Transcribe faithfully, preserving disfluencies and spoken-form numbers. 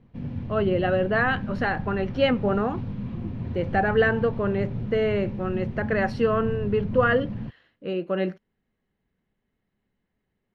Oye, la verdad, o sea, con el tiempo, ¿no? De estar hablando con este, con esta creación virtual, eh, con el